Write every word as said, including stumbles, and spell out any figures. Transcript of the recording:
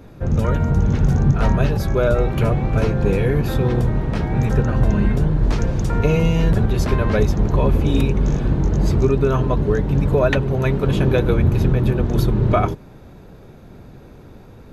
north. Uh, might as well drop by there. So, nandito na ako ngayon. And I'm just gonna buy some coffee. Siguro doon ako mag-work. Hindi ko alam kung ngayon ko na siyang gagawin kasi medyo nabusog pa ako.